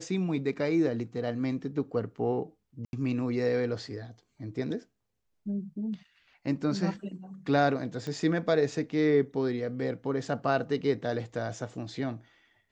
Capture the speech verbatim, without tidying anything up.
así muy decaída, literalmente tu cuerpo disminuye de velocidad, ¿me entiendes? Ujú. Entonces, No, claro, entonces sí me parece que podrías ver por esa parte qué tal está esa función.